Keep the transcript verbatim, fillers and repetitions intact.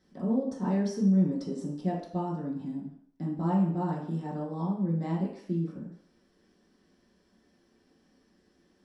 The old tiresome rheumatism kept bothering him, and by and by he had a long rheumatic fever.